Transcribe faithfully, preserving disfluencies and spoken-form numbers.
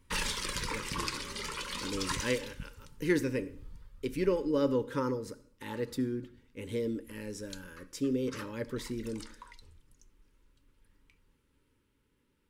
I mean, I, uh, here's the thing. If you don't love O'Connell's attitude and him as a teammate, how I perceive him,